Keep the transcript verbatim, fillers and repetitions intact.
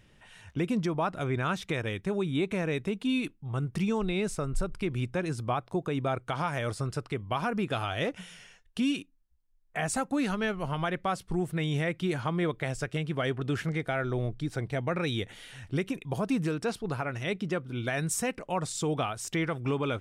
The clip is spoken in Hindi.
लेकिन जो बात अविनाश कह रहे थे वो ये कह रहे थे कि मंत्रियों ने संसद के भीतर इस बात को कई बार कहा है और संसद के बाहर भी कहा है कि ऐसा कोई हमें हमारे पास प्रूफ नहीं है कि हम ये कह सकें कि वायु प्रदूषण के कारण लोगों की संख्या बढ़ रही है। लेकिन बहुत ही दिलचस्प उदाहरण है कि जब लैंसेट और सोगा स्टेट ऑफ ग्लोबल